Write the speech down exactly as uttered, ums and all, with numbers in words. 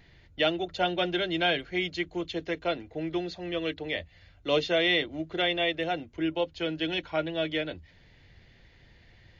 양국 장관들은 이날 회의 직후 채택한 공동 성명을 통해 러시아의 우크라이나에 대한 불법 전쟁을 가능하게 하는